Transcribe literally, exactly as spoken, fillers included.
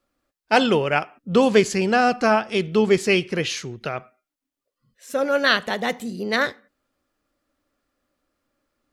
Allora, dove sei nata e dove sei cresciuta? Sono nata da Tina